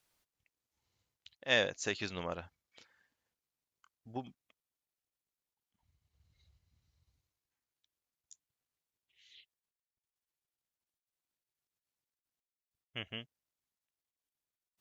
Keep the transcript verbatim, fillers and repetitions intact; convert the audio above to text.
Evet, sekiz numara. Bu Hı hı.